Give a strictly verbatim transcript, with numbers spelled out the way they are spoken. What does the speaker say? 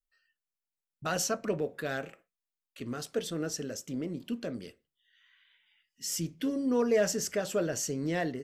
vas a provocar que más personas se lastimen y tú también. Si tú no le haces caso a las señales,